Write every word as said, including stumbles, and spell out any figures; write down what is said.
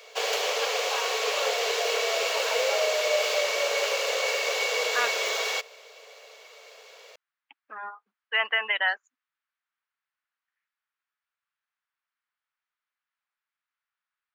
Ah, tú entenderás.